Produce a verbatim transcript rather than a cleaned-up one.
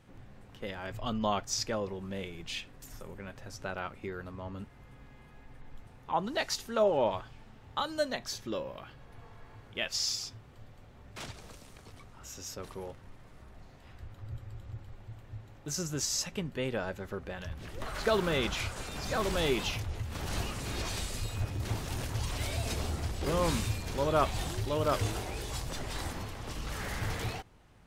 Okay, I've unlocked Skeletal Mage, so we're gonna test that out here in a moment. On the next floor! On the next floor! Yes! This is so cool. This is the second beta I've ever been in. Skeletal Mage! Skeletal Mage! Boom! Blow it up! Blow it up!